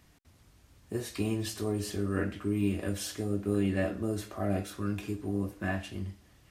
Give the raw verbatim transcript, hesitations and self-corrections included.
This gained storage server a degree of scalability that most products were incapable of matching.